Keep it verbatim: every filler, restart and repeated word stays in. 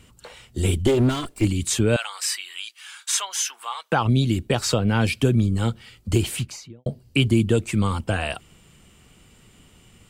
Les déments et les tueurs en série sont souvent parmi les personnages dominants des fictions et des documentaires.